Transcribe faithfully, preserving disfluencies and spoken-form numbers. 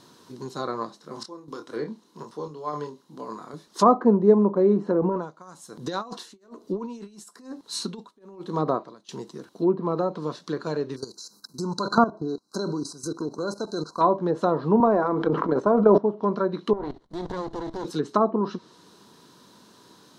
din țara noastră, în fond bătrâni, în fond oameni bolnavi, fac îndemnul ca ei să rămână acasă. De altfel, unii riscă să duc pe ultima dată la cimitir. Cu ultima dată va fi plecarea de veci. Din păcate, trebuie să zic lucrul ăsta pentru că alt mesaj nu mai am, pentru că mesajele au fost contradictorii dintre autoritățile statului și